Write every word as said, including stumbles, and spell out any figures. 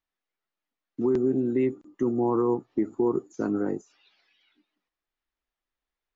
We will leave tomorrow before sunrise.